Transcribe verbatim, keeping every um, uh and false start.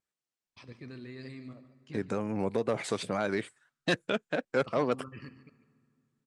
واحدة كده اللي هي ايه ما- ايه ده، كده. الموضوع ده ما حصلش معايا ليه؟ اه والله.